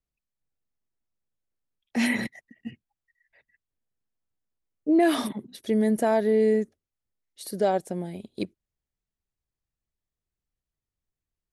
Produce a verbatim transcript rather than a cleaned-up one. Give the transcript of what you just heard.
Não, experimentar eh, estudar também. E